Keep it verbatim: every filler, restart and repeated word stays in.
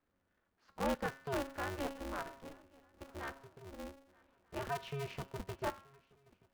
Сколько стоит конфеты марки? пятнадцать рублей. Я хочу еще купить